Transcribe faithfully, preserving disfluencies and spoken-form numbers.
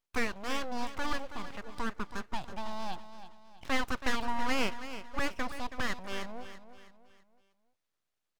ก่อนหน้านี้ก็มันเห็นกับตัวปกติดีใครจะไปรู้ว่าว่าเขาคิดแบบนั้น